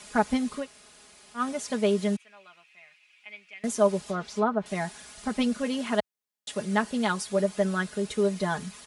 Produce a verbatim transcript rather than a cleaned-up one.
Propinquity, strongest of agents in a love affair, and in Dennis Oglethorpe's love affair, propinquity had accomplished what nothing else would have been likely to have done.